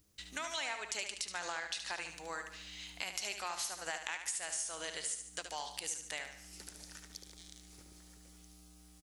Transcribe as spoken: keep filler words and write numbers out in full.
Normally I would take it to my large cutting board and take off some of that excess so that it's, the bulk isn't there.